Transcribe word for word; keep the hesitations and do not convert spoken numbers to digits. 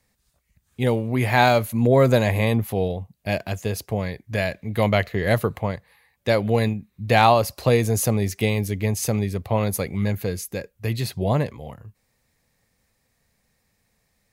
you know, we have more than a handful at, at this point that, going back to your effort point, that when Dallas plays in some of these games against some of these opponents like Memphis, that they just want it more.